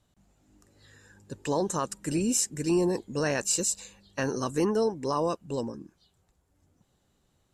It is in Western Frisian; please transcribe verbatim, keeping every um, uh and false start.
De plant hat griis-griene blêdzjes en lavindel-blauwe blommen.